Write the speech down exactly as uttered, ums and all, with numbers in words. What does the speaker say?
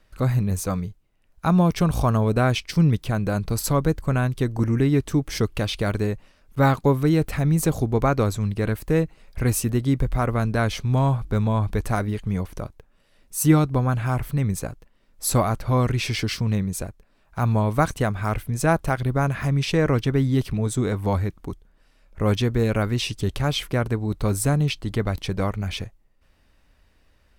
گاه نظامی. اما چون خانواده‌اش چون می‌کندن تا ثابت کنن که گلوله توپ شوکش کرده و قوه تمیز خوب و بد از اون گرفته، رسیدگی به پروندهش ماه به ماه به تعویق می‌افتاد. زیاد با من حرف نمی‌زد. ساعتها ریشش رو شونه می‌زد. اما وقتی هم حرف می‌زد تقریباً همیشه راجع به یک موضوع واحد بود. راجع به روشی که کشف کرده بود تا زنش دیگه بچه دار نشه.